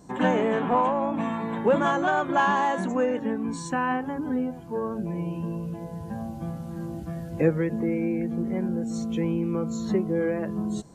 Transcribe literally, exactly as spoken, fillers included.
Playing home where my love lies waiting silently for me. Every day is an endless stream of cigarettes.